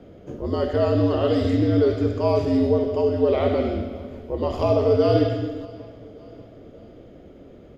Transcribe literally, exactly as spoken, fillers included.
وما كانوا عليه من الاعتقاد والقول والعمل وما خالف ذلك